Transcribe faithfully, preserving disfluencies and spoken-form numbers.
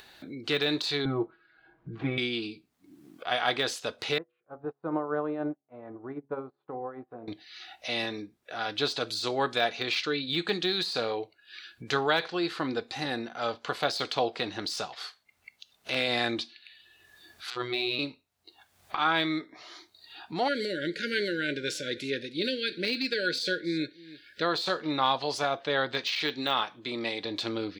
get into the, I, I guess, the pitch of the Silmarillion and read those stories and and uh, just absorb that history, you can do so directly from the pen of Professor Tolkien himself. And for me, I'm more and more I'm coming around to this idea that, you know what, maybe there are certain there are certain novels out there that should not be made into movies.